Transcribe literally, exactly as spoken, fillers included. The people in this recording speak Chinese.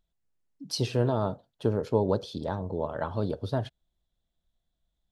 其实呢，就是说我体验过，然后也不算是。